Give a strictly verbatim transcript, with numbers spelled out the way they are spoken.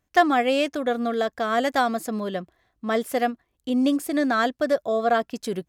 കനത്ത മഴയെ തുടർന്നുള്ള കാലതാമസം മൂലം മത്സരം ഇന്നിംഗ്സിനു നാൽപത് ഓവറാക്കി ചുരുക്കി.